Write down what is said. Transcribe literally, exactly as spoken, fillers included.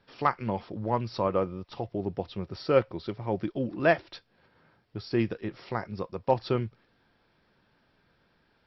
flatten off one side, either the top or the bottom of the circle. So if I hold the Alt left, you'll see that it flattens up the bottom.